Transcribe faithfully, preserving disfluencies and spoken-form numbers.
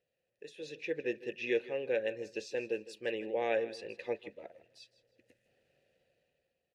This was attributed to Giohanga and his descendants' many wives and concubines.